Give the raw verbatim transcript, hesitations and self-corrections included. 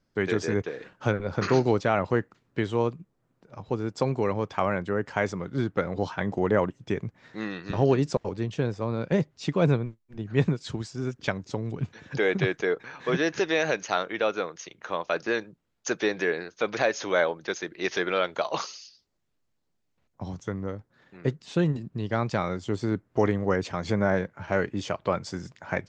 对，对就是对对，很很多国家人会，比如说，呃或者是中国人或台湾人就会开什么日本或韩国料理店，嗯然后我一嗯嗯。走进去的时候呢，哎，奇怪，怎么里面的厨师是讲中文？对对对，我觉得这边很常遇到这种情况，反正这边的人分不太出来，我们就随也随便乱搞。哦，真的，哎，嗯，所以你你刚刚讲的就是柏林围墙，现在还有一小段是还